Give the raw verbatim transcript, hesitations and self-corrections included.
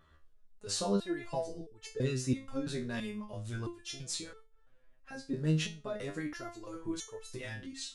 The solitary hovel, which bears the imposing name of Villa Vicencio, has been mentioned by every traveller who has crossed the Andes.